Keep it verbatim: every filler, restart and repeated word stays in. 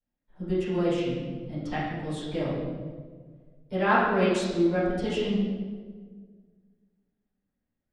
habituation, and technical skill. It operates through repetition,